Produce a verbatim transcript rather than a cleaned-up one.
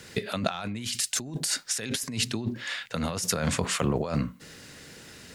und auch nicht tut, selbst nicht tut, dann hast du einfach verloren.